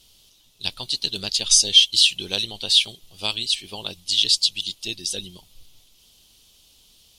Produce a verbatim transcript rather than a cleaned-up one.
La quantité de matière sèche issue de l'alimentation varie suivant la digestibilité des aliments.